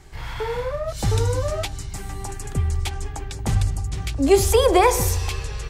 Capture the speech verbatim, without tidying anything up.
You see this?